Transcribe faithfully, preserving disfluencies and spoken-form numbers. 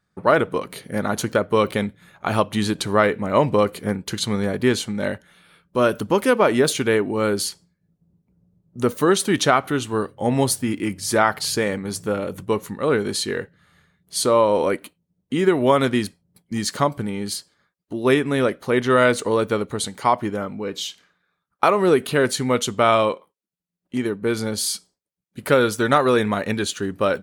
write a book. And I took that book and I helped use it to write my own book and took some of the ideas from there. But the book I bought yesterday was, the first three chapters were almost the exact same as the, the book from earlier this year. So like either one of these these companies blatantly like plagiarized or let the other person copy them, which I don't really care too much about either business because they're not really in my industry, but